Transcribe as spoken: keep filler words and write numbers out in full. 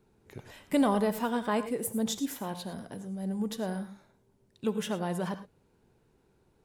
Okay. Genau, der Pfarrer Reike ist mein Stiefvater. Also meine Mutter logischerweise hat